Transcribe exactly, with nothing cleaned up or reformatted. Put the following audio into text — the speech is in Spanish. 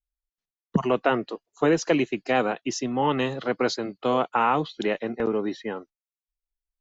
Por lo tanto, fue descalificada y Simone representó a Austria en Eurovisión.